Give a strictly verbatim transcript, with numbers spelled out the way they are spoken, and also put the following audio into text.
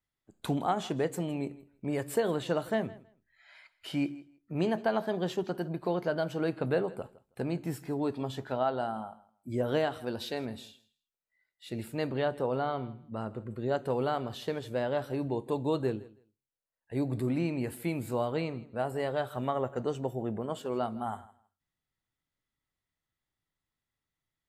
טומאה שבעצם הוא מייצר זה שלכם. כי מי נתן לכם רשות לתת ביקורת לאדם שלא יקבל אותה? תמיד תזכרו את מה שקרה לירח ולשמש, שלפני בריאת העולם, בבריאת העולם, השמש והירח היו באותו גודל, היו גדולים, יפים, זוהרים, ואז הירח אמר לקדוש ברוך הוא, ריבונו של עולם, מה?